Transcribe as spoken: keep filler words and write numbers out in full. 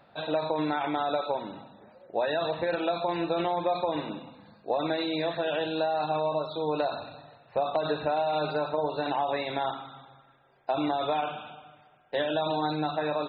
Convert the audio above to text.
لكم أعمالكم ويغفر لكم ذنوبكم ومن يطع الله ورسوله فقد فاز فوزا عظيما. أما بعد، اعلموا أن خير